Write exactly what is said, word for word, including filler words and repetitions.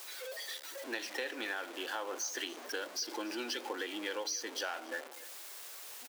Nel terminal di Howard Street si congiunge con le linee rosse e gialle.